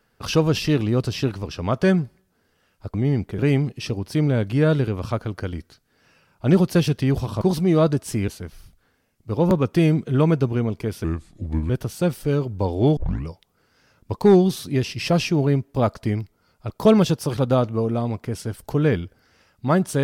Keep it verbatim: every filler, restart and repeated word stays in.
לחשוב עשיר, להיות עשיר כבר שמעתם? הקמים ממכרים שרוצים להגיע לרווחה כלכלית. אני רוצה שתהיו חכמים. קורס מיועד לצעירים. ברוב הבתים לא מדברים על כסף, ובבית הספר ברור לא. בקורס יש שישה שיעורים פרקטיים על כל מה שצריך לדעת בעולם הכסף, כולל מיינדסט,